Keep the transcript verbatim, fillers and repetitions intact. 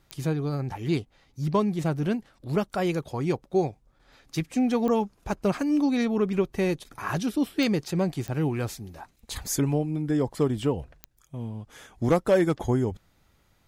기사들과는 달리 이번 기사들은 우라카이가 거의 없고 집중적으로 팠던 한국일보를 비롯해 아주 소수의 매체만 기사를 올렸습니다. 참 쓸모없는데 역설이죠. 어, 우라카이가 거의 없